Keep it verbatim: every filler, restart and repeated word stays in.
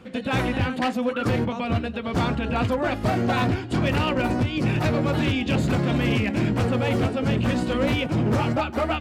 The daggy down tossing with the big bubble on it, they're about to dazzle. We're a fun band to an R and B. Everybody just look at me. Let's make, let's make history. Rap, rap, rap.